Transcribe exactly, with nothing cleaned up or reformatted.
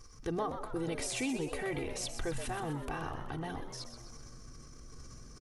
The monk, with an extremely courteous, profound bow, announced,